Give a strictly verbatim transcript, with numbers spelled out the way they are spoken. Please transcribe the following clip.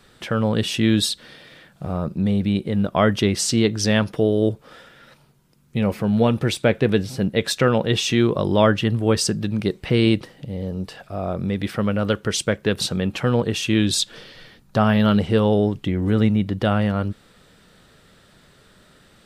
internal issues. Uh, maybe in the R J C example, you know, from one perspective, it's an external issue, a large invoice that didn't get paid, and uh, maybe from another perspective, some internal issues. Dying on a hill, do you really need to die on?